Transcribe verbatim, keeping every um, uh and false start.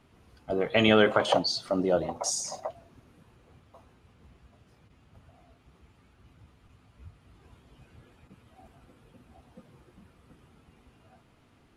Are there any other questions from the audience?